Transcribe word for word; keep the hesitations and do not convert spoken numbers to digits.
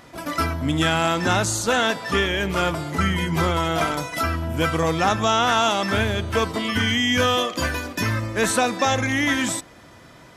Μια ανάσα και ένα βήμα, δεν προλάβαμε το πλοίο, εσαλπαρίσ